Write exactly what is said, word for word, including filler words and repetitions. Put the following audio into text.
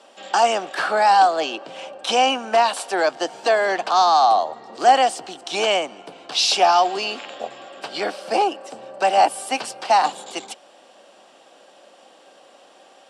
I am Crowley, Game Master of the Third Hall. Let us begin, shall we? Your fate, but has six paths to take.